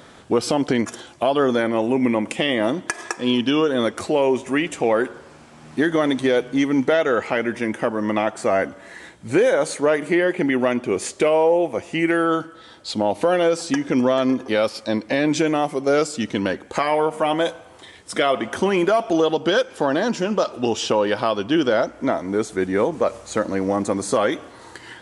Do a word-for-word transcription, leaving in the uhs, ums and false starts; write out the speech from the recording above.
with something other than an aluminum can, and you do it in a closed retort, you're going to get even better hydrogen carbon monoxide. This right here can be run to a stove, a heater, small furnace. You can run, yes, an engine off of this. You can make power from it. It's got to be cleaned up a little bit for an engine, but we'll show you how to do that. Not in this video, but certainly one's on the site.